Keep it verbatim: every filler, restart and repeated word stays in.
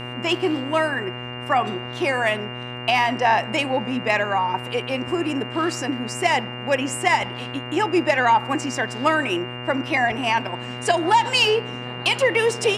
they can learn from Karen, and uh, they will be better off, I- including the person who said what he said. He'll be better off once he starts learning from Karen Handel. So let me introduce to you